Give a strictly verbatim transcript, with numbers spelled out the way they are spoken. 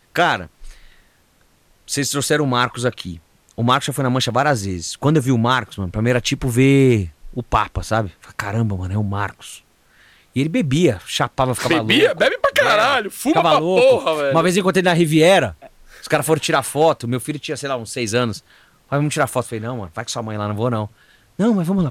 Cara, vocês trouxeram o Marcos aqui. O Marcos já foi na Mancha várias vezes. Quando eu vi o Marcos, mano, pra mim era tipo ver o Papa, sabe? Caramba, mano, é o Marcos. E ele bebia, chapava, ficava bebia? louco. Bebia pra caralho, é, fuma pra louco. porra, velho. Uma vez eu encontrei na Riviera, os caras foram tirar foto, meu filho tinha, sei lá, uns seis anos. Falei, vamos tirar foto. Falei, não, mano, vai com sua mãe lá, não vou não. Não, mas vamos lá.